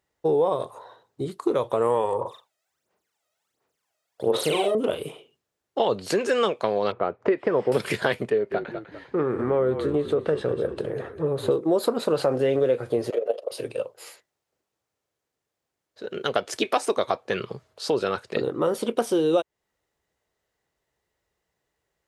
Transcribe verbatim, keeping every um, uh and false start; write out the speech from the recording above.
こはいくらかな？ごせんえんぐらい？ああ、全然なんかもうなんか手手の届く範囲というか。うん、まあ別にちょっと大したことやってない。もうそもうそろそろさんぜんえんぐらい課金するようになってましてるけど。なんか月パスとか買ってんの？そうじゃなくて。マンスリーパスは